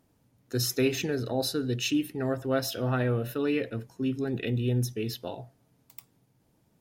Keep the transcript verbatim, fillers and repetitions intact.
The station is also the chief Northwest Ohio affiliate of Cleveland Indians baseball.